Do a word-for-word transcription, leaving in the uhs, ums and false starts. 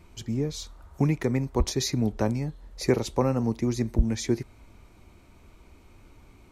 Les vies únicament pot ser simultània si responen a motius d'impugnació diferents.